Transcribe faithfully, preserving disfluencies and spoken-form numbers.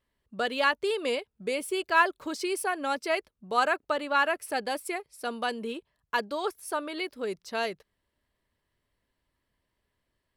बरियातीमे बेसीकाल खुशीसँ नचैत बरक परिवारक सदस्य, सम्बन्धी आ दोस्त सम्मिलित होइत छथि।